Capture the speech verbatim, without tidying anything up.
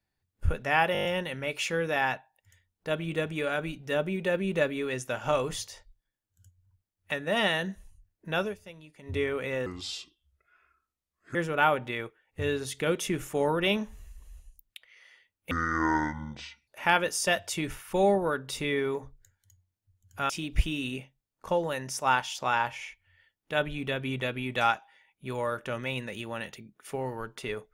put that in and make sure that w w w is the host. And then another thing you can do is, here's what I would do, is go to forwarding and have it set to forward to uh, T P colon slash slash www dot your domain that you want it to forward to.